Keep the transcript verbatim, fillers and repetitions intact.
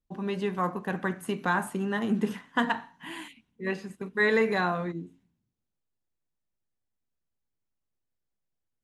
roupa medieval que eu quero participar, assim, na íntegra. Eu acho super legal isso.